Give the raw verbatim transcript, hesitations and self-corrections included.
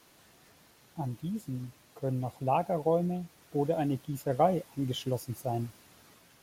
An diesen können noch Lagerräume oder eine Gießerei angeschlossen sein.